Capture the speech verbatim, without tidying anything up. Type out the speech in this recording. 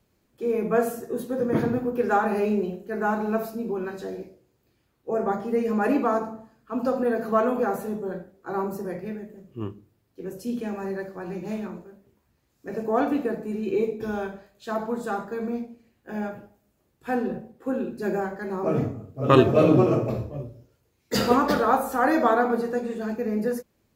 कि बस उस पर तो मेरे ख्याल में कोई किरदार है ही नहीं, किरदार लफ्ज़ नहीं बोलना चाहिए। और बाकी रही हमारी बात, हम तो अपने रखवालों के आसरे पर आराम से बैठे हुए थे कि बस ठीक है हमारे रखवाले हैं यहाँ पर। मैं तो कॉल भी करती रही, एक शाहपुर चाकर में फल फुल जगह का नाम है, वहाँ पर रात साढ़े बारह बजे तक जो जहाँ के रेंजर्स